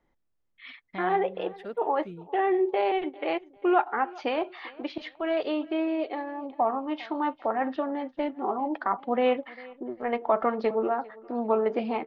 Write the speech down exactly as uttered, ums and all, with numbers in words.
হ্যাঁ আর হ্যাঁ এমনি সত্যি। ওয়েস্টার্ন যে ড্রেস গুলো আছে, বিশেষ করে এই যে আহ, গরমের সময় পরার জন্য যে নরম কাপড়ের উম, মানে কটন যেগুলা, তুমি বললে যে হ্যাঁ